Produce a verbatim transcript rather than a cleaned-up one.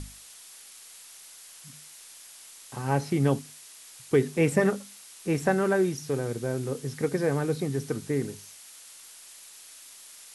Ah, sí, no. Pues esa no, esa no la he visto, la verdad. lo- es, creo que se llama Los Indestructibles.